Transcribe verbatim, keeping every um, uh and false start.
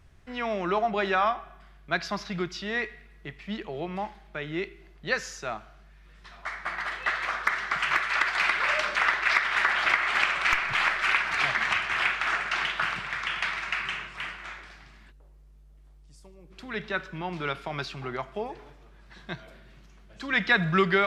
Laurent Breillat, Maxence Rigotier et puis Romain Paillet. Yes! Qui sont tous les quatre membres de la formation Blogueur Pro. Tous les quatre blogueurs.